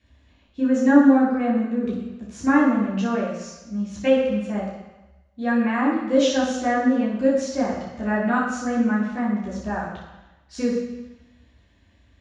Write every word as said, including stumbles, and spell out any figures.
He was no more grim and moody, but smiling and joyous, and he spake and said: "Young man, this shall stand thee in good stead, that I have not slain my friend this bout. Sooth